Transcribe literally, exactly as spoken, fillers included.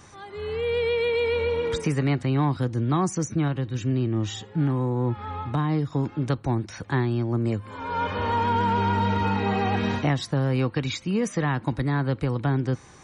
Precisamente em honra de Nossa Senhora dos Meninos, no bairro da Ponte, em Lamego. Esta Eucaristia será acompanhada pela banda